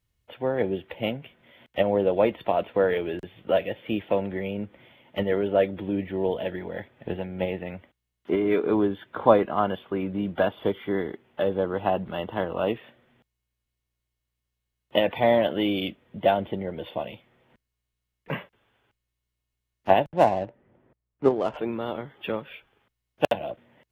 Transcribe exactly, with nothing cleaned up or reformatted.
were, it was pink, and where the white spots were, it was like a seafoam green, and there was like blue drool everywhere. It was amazing. It, it was quite honestly the best picture I've ever had in my entire life. And apparently, Down syndrome is funny. High five. The laughing matter, Josh. Shut up.